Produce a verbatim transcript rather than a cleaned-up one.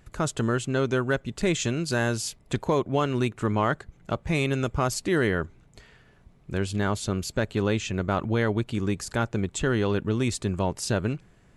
Customers know their reputations as, to quote one leaked remark, a pain in the posterior. There's now some speculation about where WikiLeaks got the material it released in Vault seven.